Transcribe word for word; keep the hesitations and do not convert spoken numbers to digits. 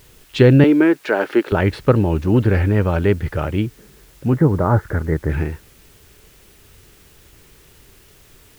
چنئی میں traffic lights پر موجود رہنے والے بھکاری مجھے اداس کر دیتے ہیں۔